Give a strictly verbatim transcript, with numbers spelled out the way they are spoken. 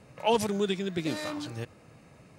Alle vermoedelijk in de beginfase. Nee.